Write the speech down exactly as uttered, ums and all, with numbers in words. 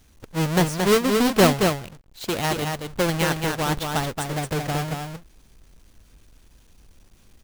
We must really be going, she added, pulling out her watch by its leather guard.